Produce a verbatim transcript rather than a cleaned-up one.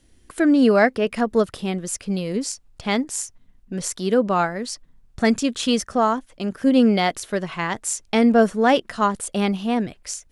From New York, a couple of canvas canoes, tents, mosquito bars, plenty of cheesecloth, including nets for the hats, and both light cots and hammocks.